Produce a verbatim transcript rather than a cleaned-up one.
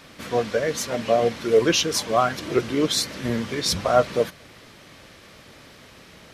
for days about the delicious wines produced in this part of